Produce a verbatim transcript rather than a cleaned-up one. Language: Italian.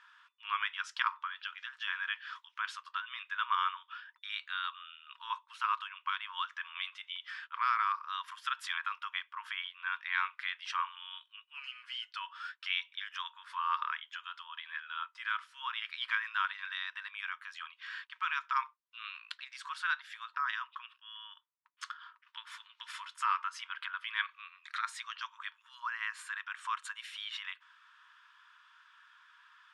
una media schiappa nei giochi del genere, ho perso totalmente la mano e um, ho accusato in un paio di volte momenti di rara uh, frustrazione, tanto che Profane è anche, diciamo, un, un invito che il gioco fa ai giocatori nel tirar fuori i, i calendari nelle, delle migliori occasioni, che poi in realtà mh, il discorso della difficoltà è anche un po'... un po' forzata, sì, perché alla fine mh, il classico gioco che vuole essere per forza difficile